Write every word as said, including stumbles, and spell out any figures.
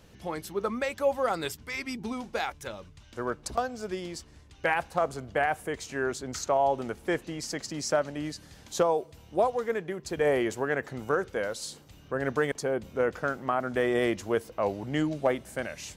Points with a makeover on this baby blue bathtub. There were tons of these bathtubs and bath fixtures installed in the fifties, sixties, seventies. So what we're going to do today is we're going to convert this. We're going to bring it to the current modern day age with a new white finish.